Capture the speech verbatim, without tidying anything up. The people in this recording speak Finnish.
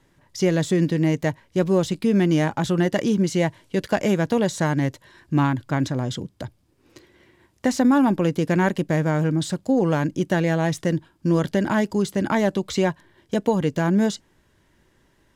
Siellä syntyneitä ja vuosikymmeniä asuneita ihmisiä, jotka eivät ole saaneet maan kansalaisuutta. Tässä maailmanpolitiikan arkipäiväohjelmassa kuullaan italialaisten nuorten aikuisten ajatuksia ja pohditaan myös